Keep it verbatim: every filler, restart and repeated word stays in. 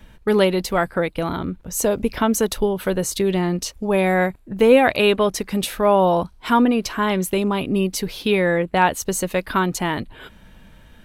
related to our curriculum. So it becomes a tool for the student where they are able to control how many times they might need to hear that specific content.